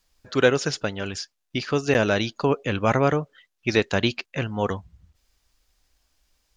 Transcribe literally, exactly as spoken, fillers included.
Aventureros españoles, hijos de Alarico el Bárbaro y de Tarik el Moro.